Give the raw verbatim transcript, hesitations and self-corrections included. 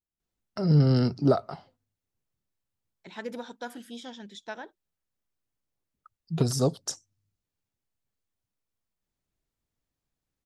أمم، لا. الحاجة دي بحطها في الفيشة عشان تشتغل؟ بالظبط.